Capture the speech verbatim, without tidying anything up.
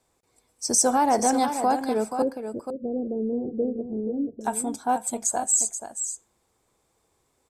Ce sera la Ce dernière sera fois la dernière que le coach, que le coach d'Alabama Dave Aranda affrontera Texas. Texas.